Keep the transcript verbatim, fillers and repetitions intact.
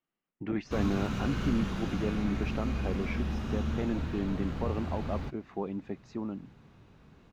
Durch seine antimikrobiellen Bestandteile schützt der Tränenfilm den vorderen Augapfel vor Infektionen.